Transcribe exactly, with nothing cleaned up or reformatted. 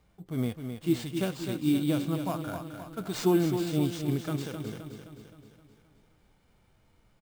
диссертации и Яснопака, как и сольными сценическими концертами.